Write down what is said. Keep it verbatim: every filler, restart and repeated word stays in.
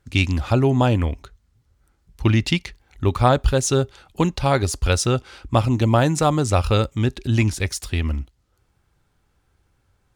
gegen Hallo Meinung. Politik, Lokalpresse und Tagespresse machen gemeinsame Sache mit Linksextremen.